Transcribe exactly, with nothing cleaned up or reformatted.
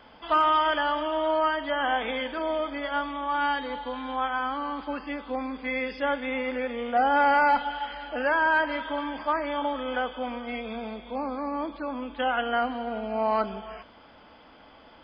قال وجاهدوا بأموالكم وأنفسكم في سبيل الله ذلكم خير لكم إن كنتم تعلمون